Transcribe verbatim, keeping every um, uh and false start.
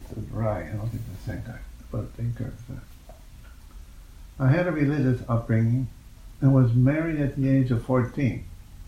It's dry, I don't think it's the same guy, but I think it's that. I had a religious upbringing and was married at the age of fourteen.